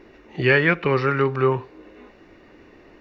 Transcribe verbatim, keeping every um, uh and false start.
я ее тоже люблю